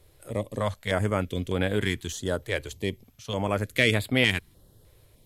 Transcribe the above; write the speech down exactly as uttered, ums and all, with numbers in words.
ro- rohkea, hyvän tuntuinen yritys ja tietysti suomalaiset keihäsmiehet.